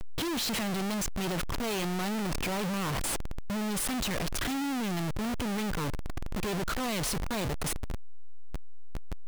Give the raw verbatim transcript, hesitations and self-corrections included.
Here she found a nest made of clay and lined with dried moss, and in the center a tiny wing and black and wrinkled, that gave a cry of surprise at the